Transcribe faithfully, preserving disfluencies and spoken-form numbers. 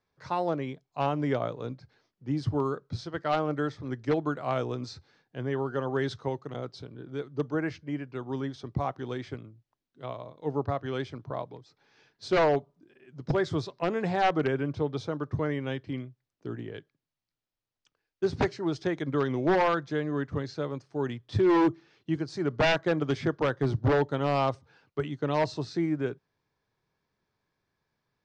colony on the island. These were Pacific Islanders from the Gilbert Islands, and they were going to raise coconuts, and the, the British needed to relieve some population, uh, overpopulation problems. So the place was uninhabited until December twentieth, nineteen thirty-eight. This picture was taken during the war, January twenty-seventh, forty-two. You can see the back end of the shipwreck is broken off, but you can also see that